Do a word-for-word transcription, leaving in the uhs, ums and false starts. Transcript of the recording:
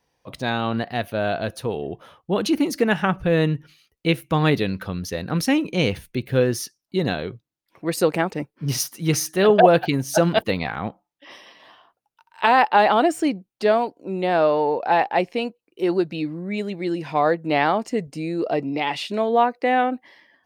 Lockdown ever at all. What do you think is going to happen if Biden comes in? I'm saying if because, you know, We're still counting. you're, st- you're still working something out. I, I honestly don't know. I, I think it would be really, really hard now to do a national lockdown.